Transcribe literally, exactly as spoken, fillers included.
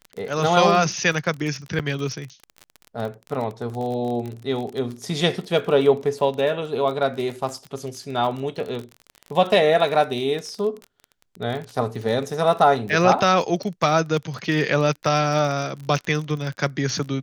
Ela não só é um... acena a cabeça tremendo assim. É, pronto, eu vou. Eu, eu, se Gertrude estiver por aí ou o pessoal dela, eu agradeço, faço tipo assim, um sinal muito. Eu, eu vou até ela, agradeço. Né? Se ela tiver, não sei se ela tá ainda. Ela tá, tá ocupada porque ela tá batendo na cabeça do,